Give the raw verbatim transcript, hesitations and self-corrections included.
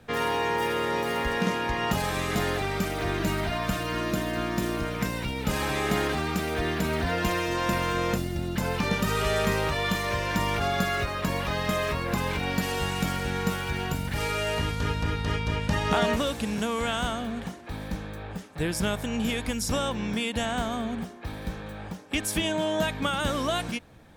I'm looking around, there's nothing here can slow me down. It's feeling like my lucky